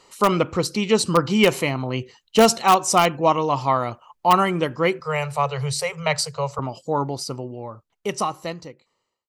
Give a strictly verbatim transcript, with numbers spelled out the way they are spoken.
from the prestigious Murguia family just outside Guadalajara, honoring their great-grandfather who saved Mexico from a horrible civil war. It's authentic.